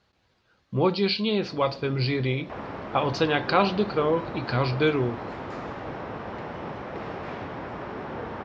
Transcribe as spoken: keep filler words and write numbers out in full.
Młodzież nie jest łatwym jury, a ocenia każdy krok i każdy ruch.